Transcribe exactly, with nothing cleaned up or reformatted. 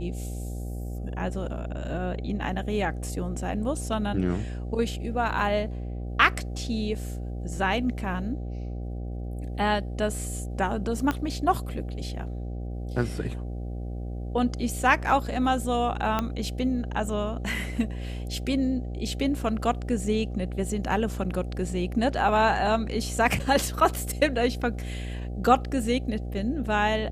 also äh, in einer Reaktion sein muss, sondern ja. wo ich überall aktiv sein kann, äh, das, da, das macht mich noch glücklicher. Das ist echt. Und ich sag auch immer so, ähm, ich bin, also ich bin, ich bin von Gott gesegnet. Wir sind alle von Gott gesegnet, aber ähm, ich sag halt trotzdem, dass ich von Gott gesegnet bin, weil